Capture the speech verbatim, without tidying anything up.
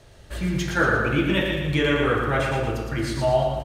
huge curve, but even if you can get over a threshold that's pretty small,